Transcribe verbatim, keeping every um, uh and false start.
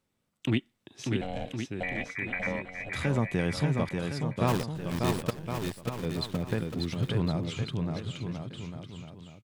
Oui. Oui, oui, c'est, oui, c'est, c'est très intéressant, très intéressant. On parle, on parle, on parle de ce qu'on appelle le retournage, retournage, retournage.